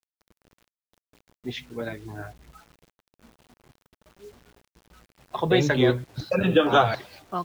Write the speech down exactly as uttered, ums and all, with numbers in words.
Wish ko ba lagi na? Ako ba yung sagot? Nandiyan ka?